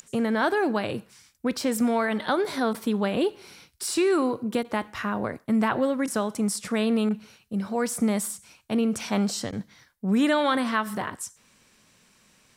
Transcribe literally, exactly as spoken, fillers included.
in another way, which is more an unhealthy way to get that power. And that will result in straining, in hoarseness, and in tension. We don't want to have that.